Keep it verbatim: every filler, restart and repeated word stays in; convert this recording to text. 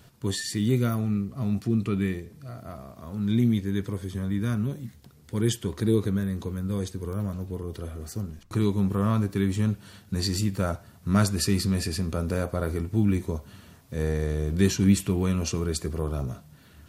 pues se llega a un, a un punto de, a, a un límite de profesionalidad, ¿no? Y por esto creo que me han encomendado este programa, no por otras razones. Creo que un programa de televisión necesita más de seis meses en pantalla para que el público eh, dé su visto bueno sobre este programa.